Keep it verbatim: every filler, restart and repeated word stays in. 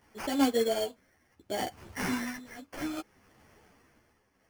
some other day, but um, I don't